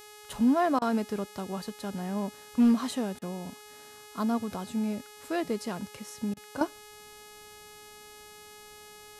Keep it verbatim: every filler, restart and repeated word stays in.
정말 마음에 들었다고 하셨잖아요. 음, 하셔야죠. 안 하고 나중에 후회되지 않겠습니까?